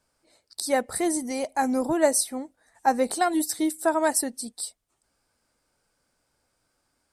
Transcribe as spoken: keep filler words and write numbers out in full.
qui a présidé à nos relations avec l'industrie pharmaceutique.